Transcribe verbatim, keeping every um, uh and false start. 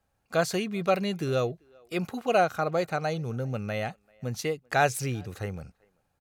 गासै बिबारनि दोआव एम्फौफोरा खारबाय थानाय नुनो मोननाया मोनसे गाज्रि नुथायमोन।